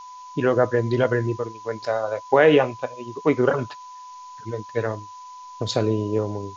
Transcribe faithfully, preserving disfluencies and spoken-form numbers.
y lo que aprendí lo aprendí por mi cuenta después y antes y, y durante. Realmente era, no salí yo muy